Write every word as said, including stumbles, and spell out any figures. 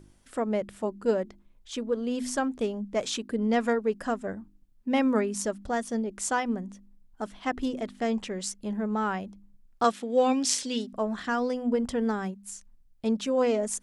from it for good, she would leave something that she could never recover, memories of pleasant excitement, of happy adventures in her mind, of warm sleep on howling winter nights, and joyous